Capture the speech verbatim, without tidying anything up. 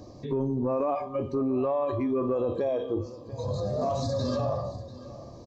व रहमतुल्लाहि व बरकातुहू।